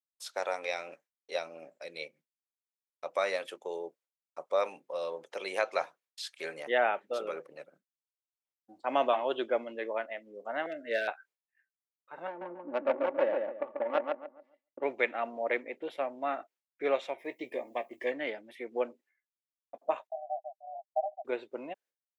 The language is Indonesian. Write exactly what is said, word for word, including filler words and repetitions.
sekarang yang yang ini, apa, yang cukup, apa, eee, terlihatlah skill-nya Ya, sebagai betul. penyerang. Sama Bang, aku juga menjagokan M U karena emang ya karena emang nggak tahu kenapa ya, cocok banget Ruben Amorim itu sama filosofi tiga empat tiga-nya ya, meskipun apa juga sebenarnya